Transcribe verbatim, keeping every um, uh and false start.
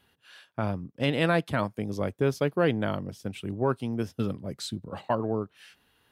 Um, and, and I count things like this. Like right now, I'm essentially working. This isn't like super hard work.